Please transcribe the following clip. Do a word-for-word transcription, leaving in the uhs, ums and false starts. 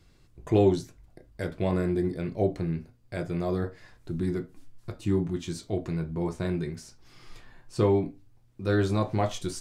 closed at one ending and open at another to be the a tube which is open at both endings. So there is not much to